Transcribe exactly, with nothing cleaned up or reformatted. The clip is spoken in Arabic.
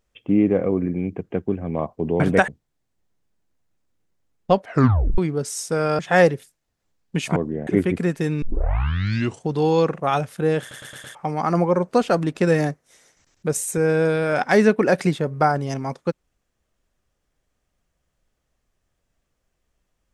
كتيرة أوي اللي أنت بتاكلها مع خضار مرتاح. دسم. طب حلو أوي، بس آه، مش عارف. مش عربي يعني مع كيف؟ فكرة ان خضار على فراخ. انا ما جربتهاش قبل كده يعني. بس آه، عايز اكل اكل يشبعني يعني، ما اعتقد.